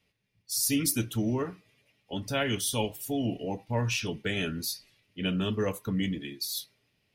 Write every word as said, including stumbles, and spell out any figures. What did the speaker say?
Since the tour, Ontario saw full or partial bans in a number of communities.